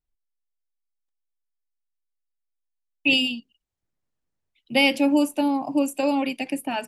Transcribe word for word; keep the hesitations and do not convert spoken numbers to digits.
Sí, de hecho, justo, justo ahorita que estabas